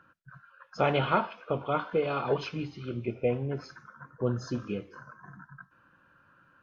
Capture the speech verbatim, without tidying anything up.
Seine Haft verbrachte er ausschließlich im Gefängnis von Sighet.